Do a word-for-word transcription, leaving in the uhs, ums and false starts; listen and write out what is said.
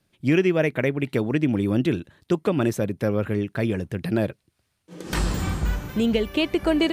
இறுதி வரை கடைபிடிக்க உறுதிமொழி ஒன்றில் துக்கம் அனுசரித்தவர்கள் கையெழுத்திட்டனர். நீங்கள் கேட்டுக்கொண்டிருப்பது